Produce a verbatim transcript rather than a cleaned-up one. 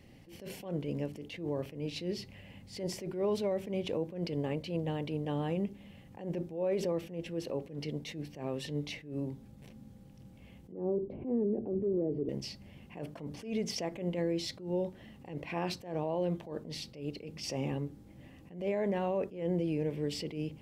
the funding of the two orphanages. Since the girls' orphanage opened in nineteen ninety-nine and the boys' orphanage was opened in two thousand two. Now ten of the residents have completed secondary school and passed that all-important state exam, and they are now in the university